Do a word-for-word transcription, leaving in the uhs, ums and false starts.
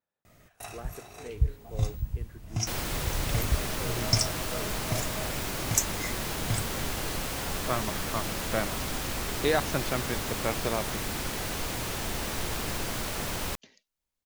Lack of snakes was introduced. فاهمك فاهمك فاهم. ايه احسن شامبيون كنت بتعرف تلعب بيه؟